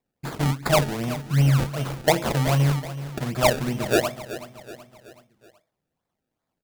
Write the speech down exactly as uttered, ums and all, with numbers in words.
Recovery means a vital one and gradually developed.